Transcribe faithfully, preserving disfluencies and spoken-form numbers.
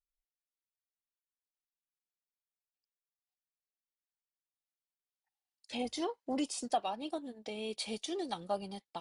제주? 우리 진짜 많이 갔는데 제주는 안 가긴 했다.